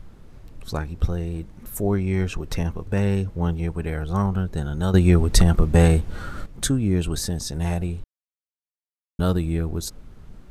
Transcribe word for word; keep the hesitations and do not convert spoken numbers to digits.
It's like he played four years with Tampa Bay, one year with Arizona, then another year with Tampa Bay, two years with Cincinnati, another year with